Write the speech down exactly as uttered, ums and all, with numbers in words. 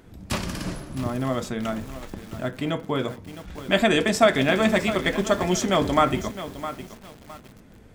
No, ahí no me va a salir nadie. Aquí no puedo. Mira, gente, yo pensaba que venía algo desde aquí porque he escuchado como un semiautomático.